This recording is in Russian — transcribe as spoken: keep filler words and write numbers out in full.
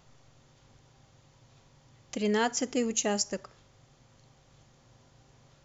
тринадцатый участок